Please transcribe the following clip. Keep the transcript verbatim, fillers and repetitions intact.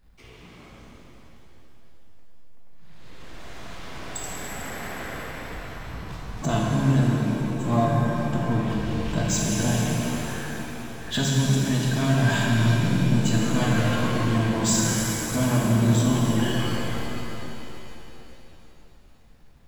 Так, вот такой, так собираю. Сейчас будет опять кара, не те кара, не босса. Кара внизу.